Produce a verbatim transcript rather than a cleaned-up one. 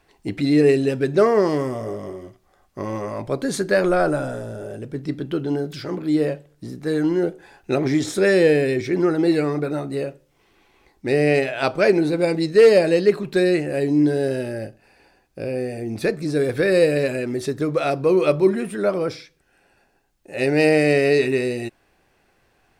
Et puis là-dedans, on, on portait cette air-là, là, les petits pétos de notre chambrière. Ils étaient venus l'enregistrer chez nous à la maison en Bernardière. Mais après, ils nous avaient invités à aller l'écouter à une, euh, une fête qu'ils avaient fait, mais c'était à, Beau, à Beaulieu-sur-la-Roche. Et mais